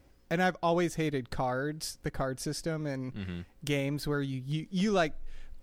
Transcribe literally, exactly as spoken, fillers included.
and I've always hated cards, the card system and mm-hmm. games where you, you, you like